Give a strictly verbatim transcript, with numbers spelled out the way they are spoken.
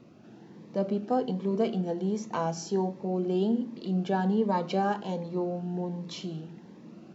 the people included in the list are Seow Poh Leng Indranee Rajah and Yong Mun Chee